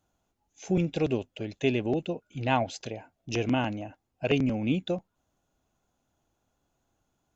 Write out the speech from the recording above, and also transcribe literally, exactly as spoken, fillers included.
Fu introdotto il televoto in Austria, Germania, Regno Unito